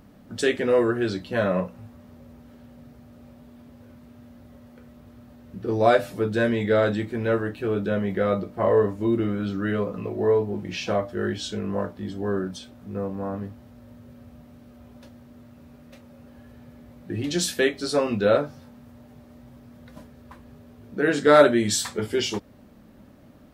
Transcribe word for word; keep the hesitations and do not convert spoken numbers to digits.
we're taking over his account. The life of a demigod. You can never kill a demigod. The power of voodoo is real, and the world will be shocked very soon. Mark these words. No, mommy. Did he just fake his own death? There's got to be official